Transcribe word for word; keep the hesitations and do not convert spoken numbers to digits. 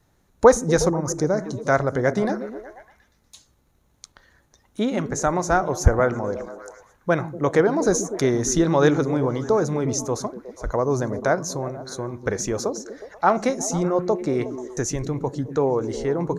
Pues ya solo nos queda quitar la pegatina y empezamos a observar el modelo. Bueno, lo que vemos es que sí, el modelo es muy bonito, es muy vistoso, los acabados de metal son, son preciosos, aunque sí noto que se siente un poquito ligero, un poquito